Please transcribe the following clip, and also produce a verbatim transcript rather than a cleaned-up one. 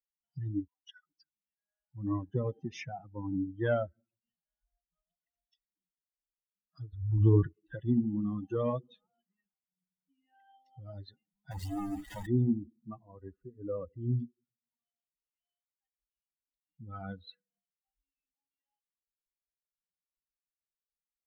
نمی گذرد. مناجات شعبانیه از بزرگترین مناجات و از عظیمترین معارف الهی و از